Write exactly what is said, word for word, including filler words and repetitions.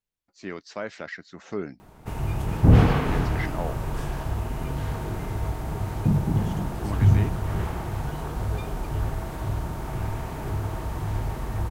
C O zwei Flasche zu füllen. Inzwischen auch. Schon mal gesehen?